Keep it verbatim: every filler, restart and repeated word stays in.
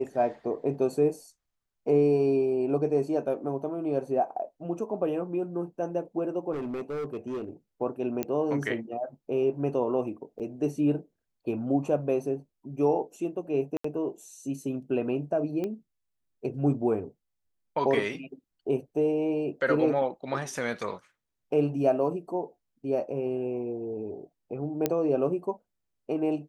Exacto. Entonces, eh, lo que te decía, ta- me gusta mi universidad. Muchos compañeros míos no están de acuerdo con el método que tienen, porque el método de Ok, enseñar es metodológico. Es decir, que muchas veces yo siento que este método, si se implementa bien, es muy bueno, ok. porque este Pero quiere ¿cómo, cómo es ese método? el dialógico dia- eh, es un método dialógico en el